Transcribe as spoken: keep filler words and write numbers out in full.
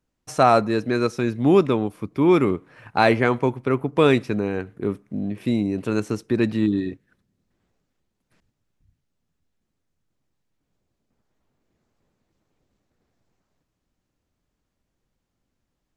passado e as minhas ações mudam o futuro, aí já é um pouco preocupante, né? Eu, enfim, entro nessa aspira de.